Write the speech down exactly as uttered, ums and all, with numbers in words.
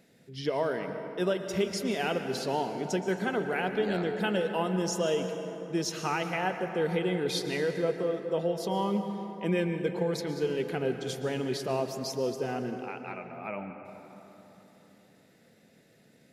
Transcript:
jarring. It like takes me out of the song. It's like they're kind of rapping yeah. and they're kind of on this like this hi-hat that they're hitting or snare throughout the, the whole song, and then the chorus comes in and it kind of just randomly stops and slows down, and I, I don't know. I don't